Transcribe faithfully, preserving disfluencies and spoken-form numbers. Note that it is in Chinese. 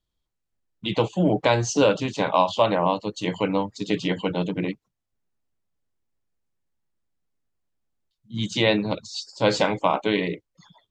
你的父母干涉，就讲啊，算了啊，都结婚咯，直接结婚了，对不对？意见和和想法，对，